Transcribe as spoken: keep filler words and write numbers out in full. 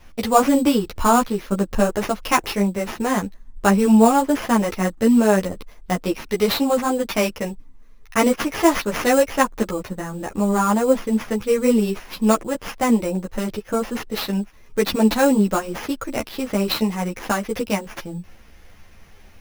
It was indeed partly for the purpose of capturing this man, by whom one of the Senate had been murdered, that the expedition was undertaken, and its success was so acceptable to them that Morano was instantly released, notwithstanding the political suspicions which Montoni by his secret accusation had excited against him.